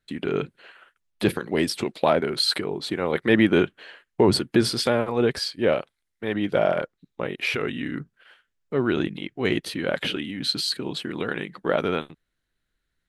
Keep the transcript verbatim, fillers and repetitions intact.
you to different ways to apply those skills. You know, like maybe the, what was it, business analytics? Yeah, maybe that might show you a really neat way to actually use the skills you're learning rather than